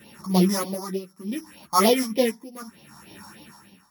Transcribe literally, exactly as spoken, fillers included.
మళ్ళీ అమ్మఒడి వస్తుంది. అలాగే ఇంకా ఎక్కువ మంది